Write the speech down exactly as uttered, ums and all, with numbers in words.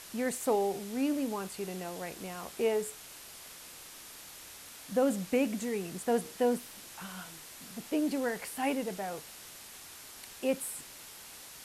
your soul really wants you to know right now is those big dreams, those, those um, the things you were excited about. It's